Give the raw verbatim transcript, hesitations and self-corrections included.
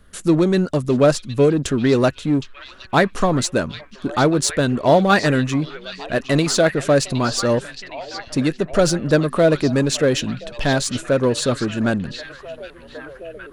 If the women of the West voted to re-elect you, I promised them that I would spend all my energy, at any sacrifice to myself, to get the present Democratic administration to pass the federal suffrage amendment.